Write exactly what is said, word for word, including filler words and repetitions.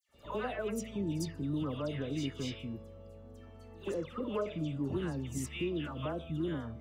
Cover everything you need to know about their relationship. To explain what Lee Jo-hun has been saying about Yoona.